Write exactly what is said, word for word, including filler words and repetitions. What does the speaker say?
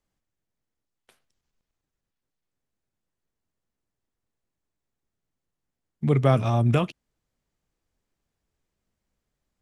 What about um Belky?